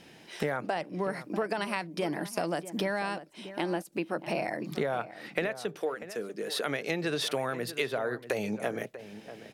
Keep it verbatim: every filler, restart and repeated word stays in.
Yeah. But we're yeah. we're going to have dinner, so let's gear up and let's be prepared. Yeah, and that's important too. This, I mean, Into the Storm is, is our thing. I mean,